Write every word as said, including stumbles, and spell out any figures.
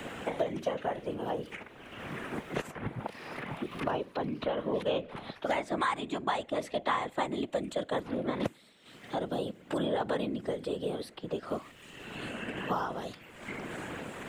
Puncture कर देगा भाई भाई पंचर हो गए। तो वैसे हमारी जो बाइक है इसके टायर फाइनली पंचर कर दिए मैंने। और भाई पूरी रबर ही निकल जाएगी उसकी, देखो वाह भाई।